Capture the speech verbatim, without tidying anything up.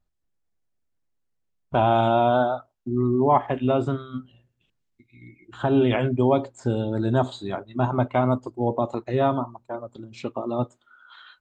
فالواحد لازم يخلي عنده وقت لنفسه، يعني مهما كانت ضغوطات الحياة، مهما كانت الانشغالات